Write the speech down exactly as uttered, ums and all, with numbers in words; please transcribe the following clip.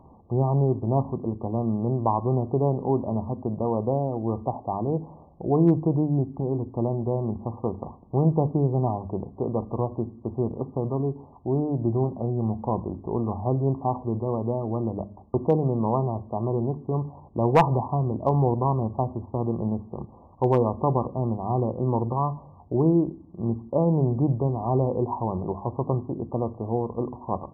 يعني بناخد الكلام من بعضنا كده، نقول انا خدت الدواء ده وارتحت عليه، ويبتدي يتنقل الكلام ده من شخص لشخص، وانت في غنى عن كده تقدر تروح تستشير الصيدلي وبدون اي مقابل تقول له هل ينفع اخد الدواء ده ولا لا. بالتالي من موانع استعمال النكسيوم لو واحدة حامل او مرضعة ما ينفعش تستخدم النكسيوم، هو يعتبر امن على المرضعة ومش امن جدا على الحوامل، وخاصة في الثلاث شهور الاخرى.